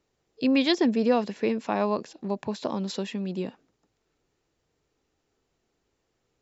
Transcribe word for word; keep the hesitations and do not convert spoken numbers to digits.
Images and video of the famed fireworks were posted on the social media.